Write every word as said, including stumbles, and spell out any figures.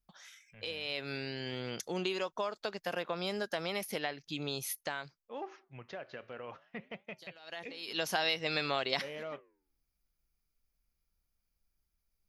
Uh-huh. Eh, un libro corto que te recomiendo también es El alquimista. Uf, muchacha, pero... Ya lo habrás leído, lo sabes de memoria. Pero